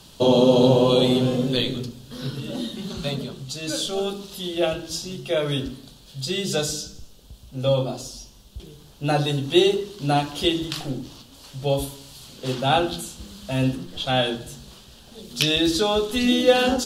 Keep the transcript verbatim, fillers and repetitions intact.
Oh, baik. Thank you. Jesu tia antsika hoe Jesus love us. Na lehibe na kely koa, both adult and child. Jesu tia